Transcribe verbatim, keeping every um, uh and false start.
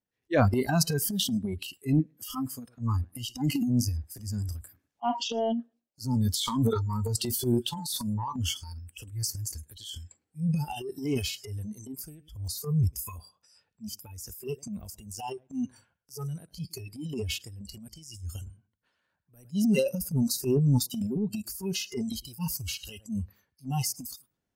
Ja, die erste Fashion Week in Frankfurt am Main. Ich danke Ihnen sehr für diese Eindrücke. Dankeschön. So, und jetzt schauen wir doch mal, was die Feuilletons von morgen schreiben. Tobias Wenzel, bitteschön. Überall Leerstellen in den Feuilletons vom Mittwoch. Nicht weiße Flecken auf den Seiten, sondern Artikel, die Leerstellen thematisieren. Bei diesem Eröffnungsfilm muss die Logik vollständig die Waffen strecken. Die meisten Fragen